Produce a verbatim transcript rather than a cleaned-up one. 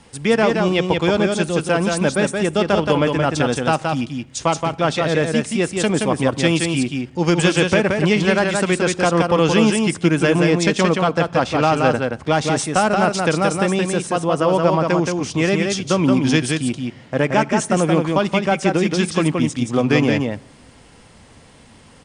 Zbierał dni niepokojony przez oceaniczne bestie, dotarł do mety na czele stawki. W czwartej klasie R S X jest Przemysław Jarczyński. U wybrzeży Perf nieźle radzi sobie też Karol Porożyński, który zajmuje trzecią lokatę w klasie Laser. W klasie Star na czternaste miejsce spadła załoga Mateusz Kusznierewicz i Dominik Grzycki. Regaty stanowią kwalifikacje do Igrzysk Olimpijskich w Londynie.